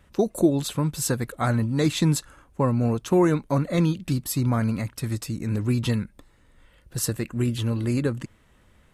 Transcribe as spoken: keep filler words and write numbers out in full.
for calls from Pacific Island nations for a moratorium on any deep-sea mining activity in the region. Pacific Regional Lead of the